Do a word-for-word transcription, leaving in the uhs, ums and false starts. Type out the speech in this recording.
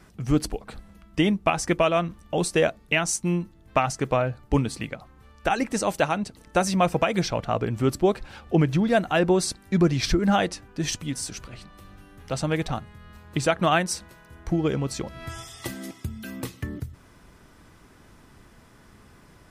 Würzburg, den Basketballern aus der ersten Basketball-Bundesliga. Da liegt es auf der Hand, dass ich mal vorbeigeschaut habe in Würzburg, um mit Julian Albus über die Schönheit des Spiels zu sprechen. Das haben wir getan. Ich sag nur eins, pure Emotion.